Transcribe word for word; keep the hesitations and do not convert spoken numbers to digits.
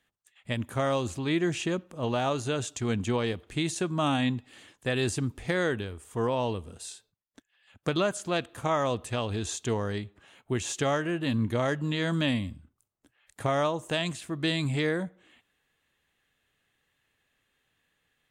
And Carl's leadership allows us to enjoy a peace of mind that is imperative for all of us. But let's let Carl tell his story, which started in Gardenier, Maine. Carl, thanks for being here.